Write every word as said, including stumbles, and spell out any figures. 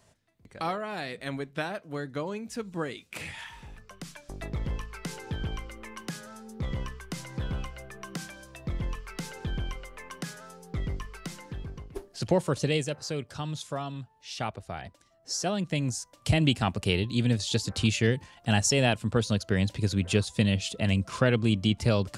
Okay. All right, and with that, we're going to break. Support for today's episode comes from Shopify. Selling things can be complicated, even if it's just a t-shirt. And I say that from personal experience because we just finished an incredibly detailed